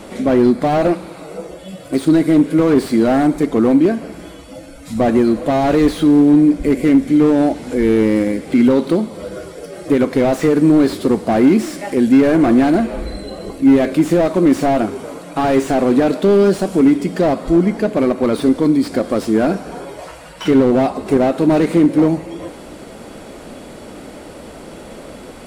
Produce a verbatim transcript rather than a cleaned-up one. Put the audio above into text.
Valledupar es un ejemplo de ciudad ante Colombia. Valledupar es un ejemplo eh, piloto de lo que va a ser nuestro país el día de mañana, y de aquí se va a comenzar a desarrollar toda esa política pública para la población con discapacidad que, lo va, que va a tomar ejemplo